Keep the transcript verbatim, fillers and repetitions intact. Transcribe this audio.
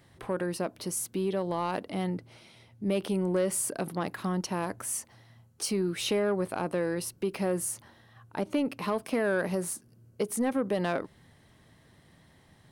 Porter's up to speed a lot, and making lists of my contacts to share with others, because I think healthcare has, it's never been a